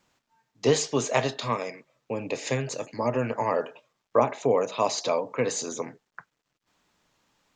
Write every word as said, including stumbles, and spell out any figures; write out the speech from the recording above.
This was at a time when defense of modern art brought forth hostile criticism.